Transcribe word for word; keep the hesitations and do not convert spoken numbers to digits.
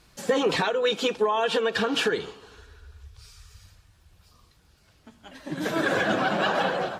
Think, how do we keep Raj in the country?